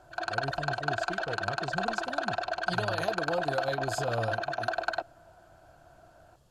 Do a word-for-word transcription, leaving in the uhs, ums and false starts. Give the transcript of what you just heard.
everything's really steep right now because nobody's done it. You know, I had to wonder. I was. Uh,